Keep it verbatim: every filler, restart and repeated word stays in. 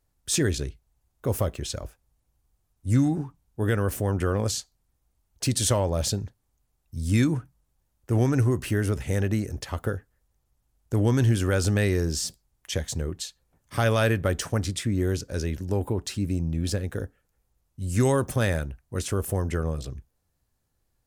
Seriously, go fuck yourself. You were going to reform journalists? Teach us all a lesson? You? The woman who appears with Hannity and Tucker? The woman whose resume is, checks notes, highlighted by twenty-two years as a local T V news anchor? Your plan was to reform journalism.